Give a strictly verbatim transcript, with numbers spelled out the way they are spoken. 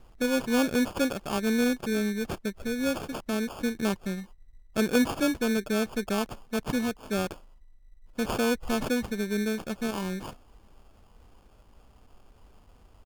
There was one instant of agony during which the previous response seemed nothing, an instant when the girl forgot what she had said, her soul passing through the windows of her eyes.